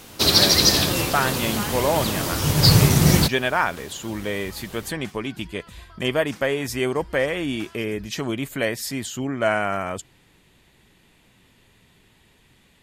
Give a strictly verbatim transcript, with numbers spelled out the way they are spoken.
in Spagna, in Polonia, ma più in generale sulle situazioni politiche nei vari paesi europei e, dicevo, i riflessi sulla